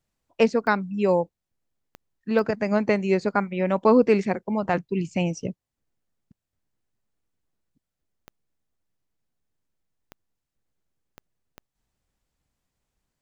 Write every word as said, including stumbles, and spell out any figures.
Eso cambió, lo que tengo entendido, eso cambió. No puedes utilizar como tal tu licencia.